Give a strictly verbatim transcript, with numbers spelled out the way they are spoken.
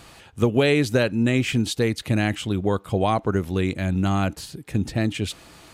the ways that nation states can actually work cooperatively and not contentious.